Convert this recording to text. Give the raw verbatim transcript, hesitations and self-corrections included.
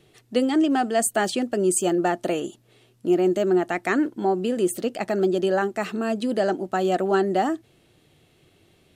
dengan lima belas stasiun pengisian baterai. Nirente mengatakan mobil listrik akan menjadi langkah maju dalam upaya Rwanda